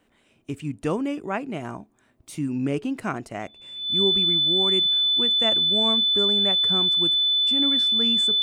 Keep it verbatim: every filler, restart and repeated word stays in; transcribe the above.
If you donate right now to Making Contact, you will be rewarded with that warm feeling that comes with generously supporting